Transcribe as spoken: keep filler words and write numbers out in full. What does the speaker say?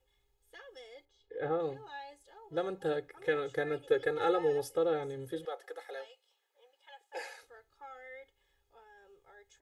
اه لا، ما انت كان كانت كان قلم ومسطرة، يعني مفيش بعد كده حلاوة.